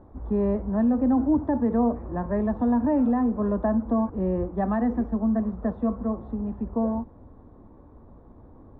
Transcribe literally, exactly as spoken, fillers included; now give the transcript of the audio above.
que no es lo que nos gusta, pero las reglas son las reglas y por lo tanto eh, llamar a esa segunda licitación significó